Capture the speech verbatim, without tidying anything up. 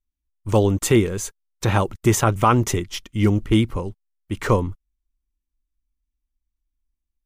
volunteers to help disadvantaged young people become